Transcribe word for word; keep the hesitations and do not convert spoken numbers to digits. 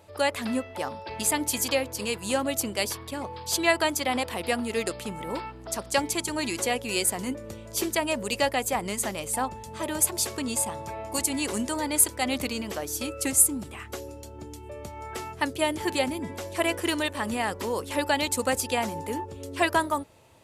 과 당뇨병, 이상 지질혈증의 위험을 증가시켜 심혈관 질환의 발병률을 높이므로 적정 체중을 유지하기 위해서는 심장에 무리가 가지 않는 선에서 하루 삼십 분 이상 꾸준히 운동하는 습관을 들이는 것이 좋습니다. 한편 흡연은 혈액 흐름을 방해하고 혈관을 좁아지게 하는 등 혈관 건강